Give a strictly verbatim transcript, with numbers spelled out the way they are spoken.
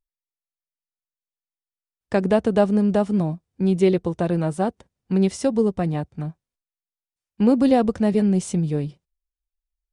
Когда-то давным-давно, недели полторы назад, мне все было понятно. Мы были обыкновенной семьей.